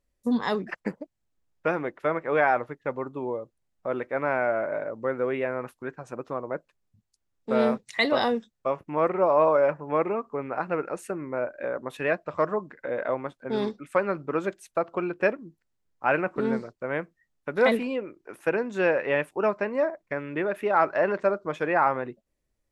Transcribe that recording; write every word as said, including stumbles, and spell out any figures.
هم قوي. فاهمك فاهمك قوي على فكره برضو. اقول لك انا باي ذا واي، يعني انا في كليه حسابات ومعلومات. ف امم ف حلو قوي. ففي مرة اه يعني في مرة كنا احنا بنقسم آه، مشاريع التخرج، آه، او مش... امم الفاينل بروجكتس بتاعت كل ترم علينا امم كلنا، تمام. فبيبقى حلو. في فرنج، يعني في اولى وتانية كان بيبقى في على الاقل ثلاث مشاريع عملي.